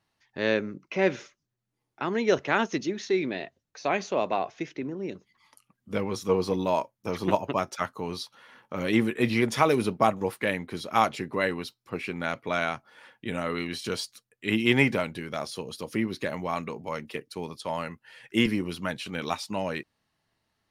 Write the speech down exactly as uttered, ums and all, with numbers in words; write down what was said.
Um, Kev, how many yellow cards did you see, mate? Because I saw about fifty million. There was there was a lot. There was a lot of bad tackles. Uh, even you can tell it was a bad rough game because Archie Gray was pushing their player. You know, it was just he, and he don't do that sort of stuff. He was getting wound up by and kicked all the time. Evie was mentioning it last night.